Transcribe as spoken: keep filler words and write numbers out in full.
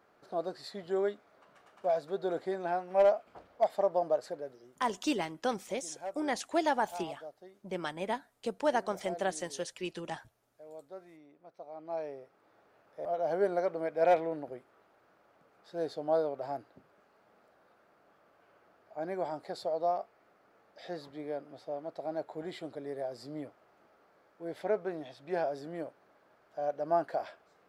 Alquila entonces una escuela vacía, de manera que pueda concentrarse en su escritura.